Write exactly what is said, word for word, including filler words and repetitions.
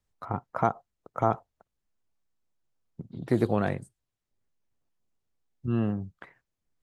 か、か、か、出てこない。うん。